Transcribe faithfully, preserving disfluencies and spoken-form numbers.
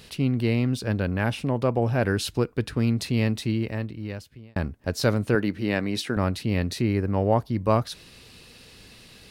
fifteen games and a national doubleheader split between T N T and E S P N. At seven thirty p.m. Eastern on T N T, the Milwaukee Bucks